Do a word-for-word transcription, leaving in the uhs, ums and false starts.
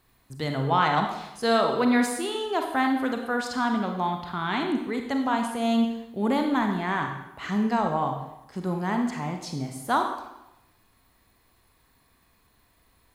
It's been a while. So when you're seeing a friend for the first time in a long time, greet them by saying 오랜만이야, 반가워, 그동안 잘 지냈어?